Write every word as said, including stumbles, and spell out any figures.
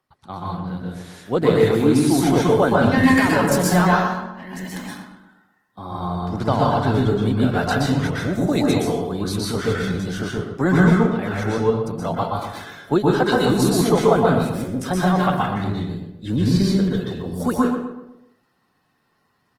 啊，我得回宿舍换应该是大楼进家吧，还是怎样？啊，不知道啊，这个没明白清楚，是不会走回宿舍的意思是不认识路，还是说怎么着吧？回他他得回宿舍换礼服，参加法人这个迎新的这种会。